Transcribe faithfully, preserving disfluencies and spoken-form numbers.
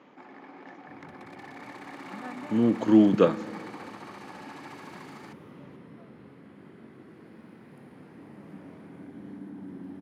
Ну, круто.